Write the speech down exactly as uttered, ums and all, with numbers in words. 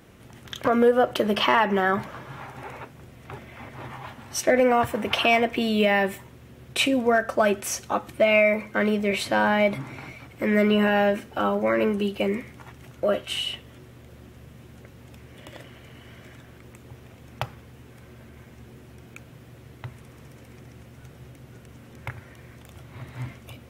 I'll move up to the cab now. Starting off with the canopy, you have two work lights up there on either side, and then you have a warning beacon, which